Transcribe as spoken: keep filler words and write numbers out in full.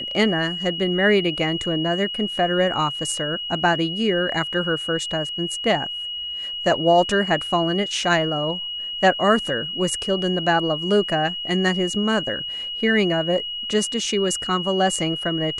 Enna had been married again to another Confederate officer about a year after her first husband's death, that Walter had fallen at Shiloh, that Arthur was killed in the Battle of Luka, and that his mother, hearing of it just as she was convalescing from an